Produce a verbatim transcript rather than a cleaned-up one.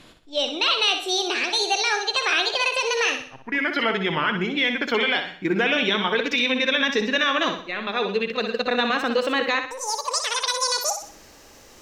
என்ன அண்ணாச்சி, நாங்க இதெல்லாம் உங்ககிட்ட வாங்கிட்டு வர சொன்னோமா? அப்படி எல்லாம் சொல்லாதீங்கம்மா, நீங்க என்கிட்ட சொல்லல. இருந்தாலும் என் மகளுக்கு செய்ய வேண்டியதெல்லாம் நான் செஞ்சுதானே ஆகணும். என் மக உங்க வீட்டுக்கு வந்ததுக்கு அப்புறம் தான்மா சந்தோஷமா இருக்கா.